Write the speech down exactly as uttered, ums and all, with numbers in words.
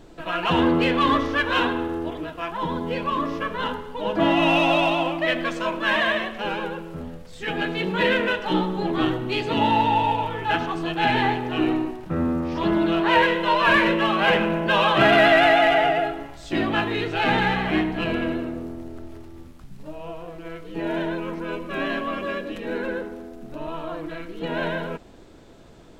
Valant dimanche va, pour le valant dimanche va, autant quelques sornettes, sur le vibré le tambourin, disons la chansonnette. Chantons Noël, Noël, Noël, Noël, sur la musette. Bonne Vierge, Mère de Dieu, bonne Vierge.